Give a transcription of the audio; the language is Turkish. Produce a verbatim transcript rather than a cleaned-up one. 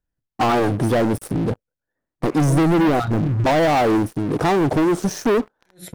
Aynen, güzel bir filmdi. Ya, izlenir yani. Bayağı iyi filmdi. Kanka konusu şu.